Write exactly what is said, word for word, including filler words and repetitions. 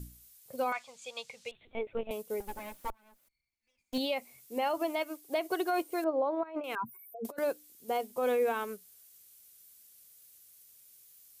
because I reckon Sydney could be potentially heading through the grand final this year. Melbourne, they've they've got to go through the long way now. They've got to they've got to um